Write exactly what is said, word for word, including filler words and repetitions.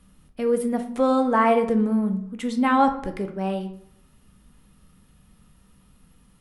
It was in the full light of the moon, which was now up a good way.